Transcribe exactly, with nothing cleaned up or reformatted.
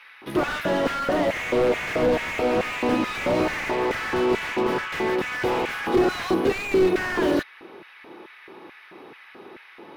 You'll be mine.